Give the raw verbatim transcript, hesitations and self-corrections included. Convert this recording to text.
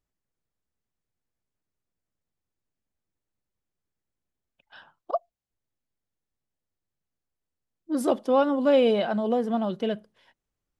بالظبط. وانا والله انا والله زي ما انا قلت لك،